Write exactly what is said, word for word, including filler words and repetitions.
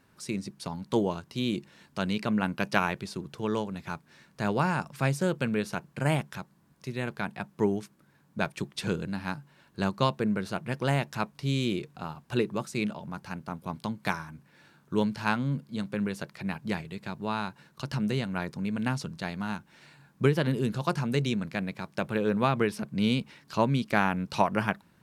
วัคซีนสิบสองตัวที่ตอนนี้กำลังกระจายไปสู่ทั่วโลกนะครับแต่ว่า Pfizer เป็นบริษัทแรกครับที่ได้รับการ approve แบบฉุกเฉินนะฮะแล้วก็เป็นบริษัทแรกๆครับที่ผลิตวัคซีนออกมาทันตามความต้องการรวมทั้งยังเป็นบริษัทขนาดใหญ่ด้วยครับว่าเขาทำได้อย่างไรตรงนี้มันน่าสนใจมากบริษัทอื่นๆเขาก็ทำได้ดีเหมือนกันนะครับแต่เผอิญว่าบริษัทนี้เขามีการถอดรหัส